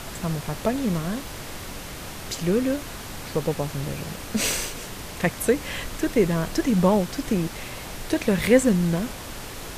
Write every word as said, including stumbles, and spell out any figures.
Ça va me faire pogner les nerfs. Puis là, là, je vais pas passer une belle journée. Fait que tu sais, tout est dans, tout est bon, tout est, tout le raisonnement